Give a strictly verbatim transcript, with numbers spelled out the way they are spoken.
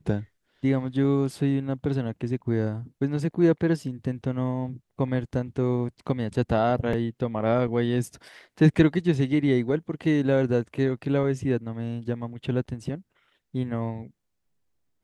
Digamos, yo soy una persona que se cuida, pues no se cuida, pero sí intento no comer tanto comida chatarra y tomar agua y esto. Entonces creo que yo seguiría igual porque la verdad creo que la obesidad no me llama mucho la atención y no.